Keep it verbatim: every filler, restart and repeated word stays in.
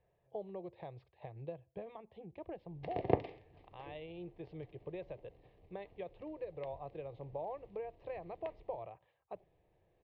om något hemskt händer. Behöver man tänka på det som barn? Nej, inte så mycket på det sättet. Men jag tror det är bra att redan som barn börja träna på att spara. Att